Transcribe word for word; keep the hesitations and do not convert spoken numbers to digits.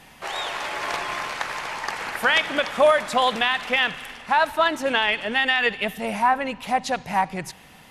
Frank McCourt told Matt Kemp, "Have fun tonight," and then added, "If they have any ketchup packets,